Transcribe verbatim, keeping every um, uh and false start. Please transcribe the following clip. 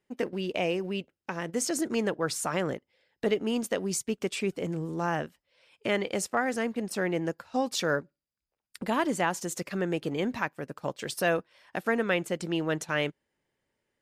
that we, A, we, uh, this doesn't mean that we're silent, but it means that we speak the truth in love. And as far as I'm concerned, in the culture, God has asked us to come and make an impact for the culture. So a friend of mine said to me one time,